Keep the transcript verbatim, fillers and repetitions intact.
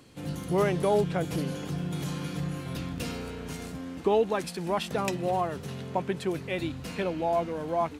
We're in gold country. Gold likes to rush down water, bump into an eddy, hit a log or a rock,